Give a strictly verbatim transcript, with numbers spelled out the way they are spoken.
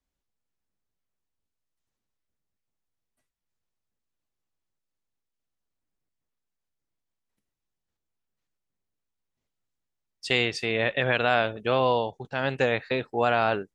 Sí, sí, es, es verdad. Yo justamente dejé de jugar al,